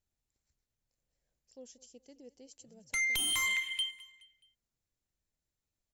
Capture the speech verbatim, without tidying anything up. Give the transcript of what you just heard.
слушать хиты две тысячи двадцатого года